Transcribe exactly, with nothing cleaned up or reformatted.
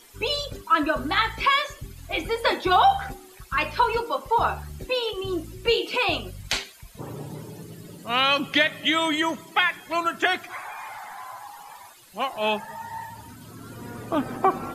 B on your math test? Is this a joke? I told you before, B means beating. I'll get you, you fat lunatic! Uh-oh.